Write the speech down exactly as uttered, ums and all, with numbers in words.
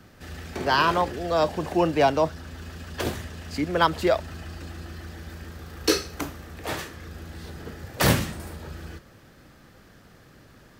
Giá nó cũng khuôn khuôn tiền thôi, chín mươi lăm triệu.